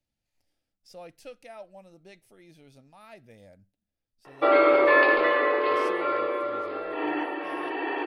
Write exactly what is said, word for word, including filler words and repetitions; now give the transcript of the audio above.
So I took out one of the big freezers in my van so that I could just put the cereal freezer in there.